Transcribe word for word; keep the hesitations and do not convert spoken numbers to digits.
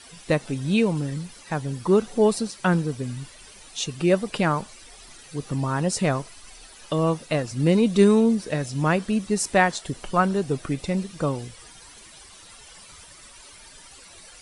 that the yeomen, having good horses under them, should give account, with the miners' help, of as many Doones as might be dispatched to plunder the pretended gold.